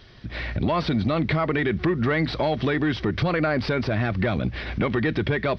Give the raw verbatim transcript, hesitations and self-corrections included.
And Lawson's non-carbonated fruit drinks, all flavors for twenty-nine cents a half gallon. Don't forget to pick up